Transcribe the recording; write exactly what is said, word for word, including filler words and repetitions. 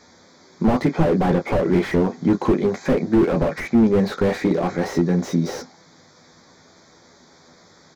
Multiplied by the plot ratio, you could in fact build about three million square feet of residencies.